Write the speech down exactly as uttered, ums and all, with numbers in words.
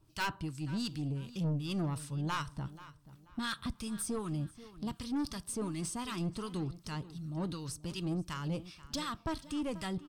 più vivibile e meno affollata. Ma attenzione, la prenotazione sarà introdotta in modo sperimentale già a partire dal